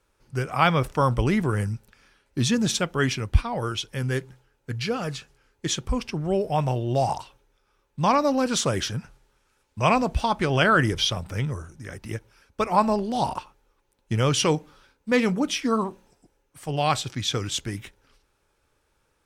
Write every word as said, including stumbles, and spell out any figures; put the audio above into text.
that I'm a firm believer in is in the separation of powers, and that a judge is supposed to rule on the law, not on the legislation, not on the popularity of something or the idea, but on the law. You know, so Megan, what's your philosophy, so to speak,